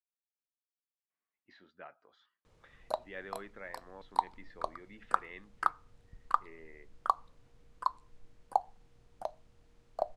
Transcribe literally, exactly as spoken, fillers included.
y sus datos. El día de hoy traemos un episodio diferente. Eh,